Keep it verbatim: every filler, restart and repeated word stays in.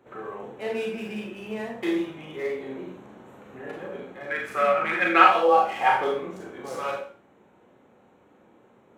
Girl. M E D D E N? M E D A N E. And it's, uh, I mean, and not a lot happens. It's not.